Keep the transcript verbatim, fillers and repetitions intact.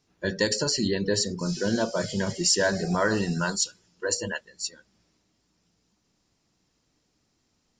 El texto siguiente se encontró en la página oficial de Marilyn Manson, presten atención.